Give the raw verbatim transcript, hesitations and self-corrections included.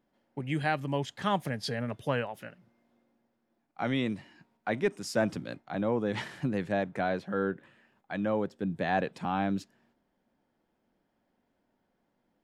would you have the most confidence in in a playoff inning? I mean, I get the sentiment. I know they've, they've had guys hurt. I know it's been bad at times.